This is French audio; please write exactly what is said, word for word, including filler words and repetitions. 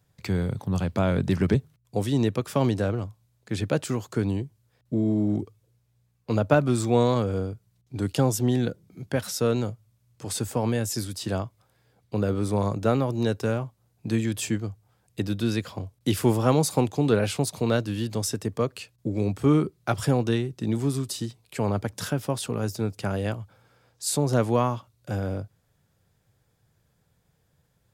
que, qu'on n'aurait pas développé. On vit une époque formidable que j'ai pas toujours connue, où on n'a pas besoin euh, de quinze mille personnes pour se former à ces outils-là. On a besoin d'un ordinateur, de YouTube et de deux écrans. Il faut vraiment se rendre compte de la chance qu'on a de vivre dans cette époque où on peut appréhender des nouveaux outils qui ont un impact très fort sur le reste de notre carrière sans avoir euh,